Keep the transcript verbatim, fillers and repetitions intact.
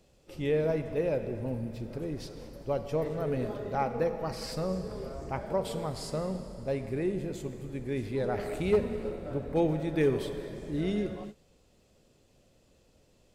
Que era a ideia do João vinte e três, do adjornamento, da adequação, da aproximação da igreja, sobretudo igreja de hierarquia, do povo de Deus. E